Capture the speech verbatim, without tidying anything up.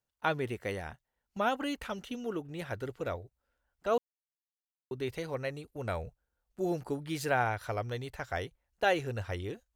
आमेरिकाया माब्रै थामथि मुलुगनि हादोरफोराव गावनि दैथायहरनायनि उनाव बुहुमखौ गिज्रा खालामनायनि थाखाय दाय होनो हायो?